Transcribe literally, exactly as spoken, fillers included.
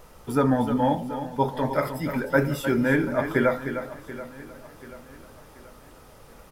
Aux amendements portant article additionnel après l'article.